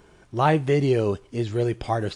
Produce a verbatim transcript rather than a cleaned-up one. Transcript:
Live video is really part of